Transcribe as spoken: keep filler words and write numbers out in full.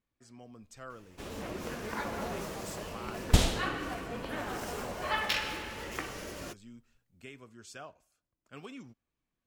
momentarily. Because you gave of yourself. And when you